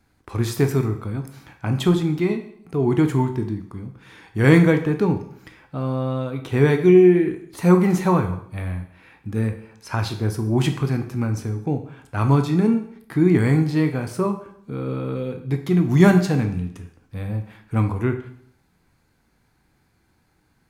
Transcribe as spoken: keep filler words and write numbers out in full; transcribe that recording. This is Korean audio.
버릇이 돼서 그럴까요? 안 채워진 게 더 오히려 좋을 때도 있고요. 여행 갈 때도 어, 계획을 세우긴 세워요. 예. 근데 사십에서 오십 퍼센트만 세우고 나머지는 그 여행지에 가서 어, 느끼는 우연찮은 일들, 예. 그런 거를